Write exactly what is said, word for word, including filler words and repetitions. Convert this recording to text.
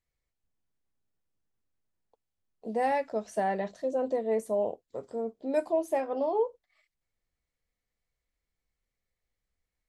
D'accord, ça a l'air très intéressant. Donc, euh, me concernant,